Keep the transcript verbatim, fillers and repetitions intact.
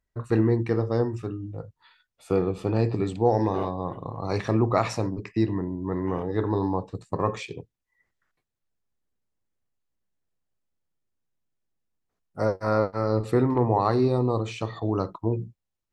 فيلمين كده فاهم في ال... في في نهاية الأسبوع ما هيخلوك أحسن بكتير من من غير ما ما تتفرجش يعني. آه فيلم معين أرشحه لك.